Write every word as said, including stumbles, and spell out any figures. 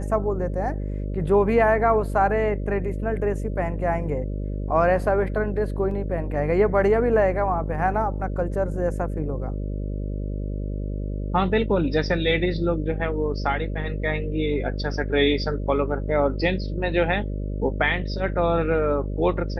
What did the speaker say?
ऐसा बोल देते हैं कि जो भी आएगा वो सारे ट्रेडिशनल ड्रेस ही पहन के आएंगे और ऐसा वेस्टर्न ड्रेस कोई नहीं पहन के आएगा। ये बढ़िया भी लगेगा वहाँ पे, है ना, अपना कल्चर से जैसा फील होगा। हाँ बिल्कुल, जैसे लेडीज लोग जो है वो साड़ी पहन के आएंगी अच्छा सा ट्रेडिशन फॉलो करके, और जेंट्स में जो है वो पैंट शर्ट और कोट